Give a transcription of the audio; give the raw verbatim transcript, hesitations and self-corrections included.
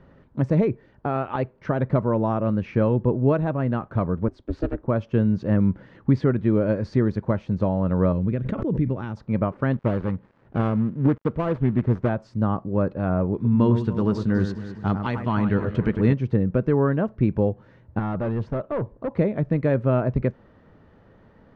I say, hey, uh, I try to cover a lot on the show, but what have I not covered? What specific questions? And we sort of do a, a series of questions all in a row. And we got a couple of people asking about franchising, um, which surprised me because that's not what, uh, what most, most of the listeners um, I find are, are typically interested in. But there were enough people uh, that I just thought, oh, okay, I think I've, uh, I think I've.